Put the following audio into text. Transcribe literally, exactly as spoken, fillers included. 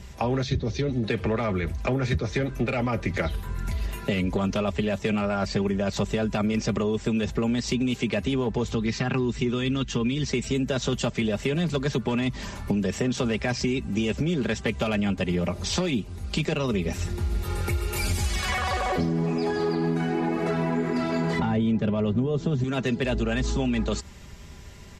a una situación deplorable, a una situación dramática. En cuanto a la afiliación a la Seguridad Social, también se produce un desplome significativo, puesto que se ha reducido en ocho mil seiscientas ocho afiliaciones, lo que supone un descenso de casi diez mil respecto al año anterior. Soy Quique Rodríguez. Hay intervalos nubosos y una temperatura en estos momentos